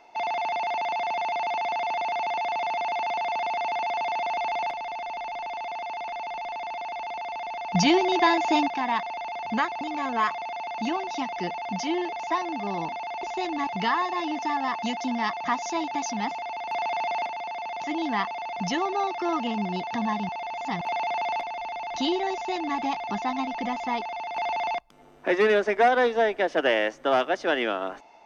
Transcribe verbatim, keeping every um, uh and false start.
じゅうにばん線から真右側よんひゃくじゅうさんごう線まガーラ湯沢行きが発車いたします。次は上毛高原に止まりさん黄色い線までお下がりください。はい、じゅうにばん線ガーラ湯沢行き発車です。ドアが閉まります。